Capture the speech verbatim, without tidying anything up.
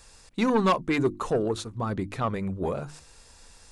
You will not be the cause of my becoming worse.